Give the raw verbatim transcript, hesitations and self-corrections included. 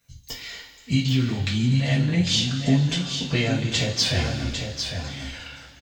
ideologienähnlich und realitätsfern.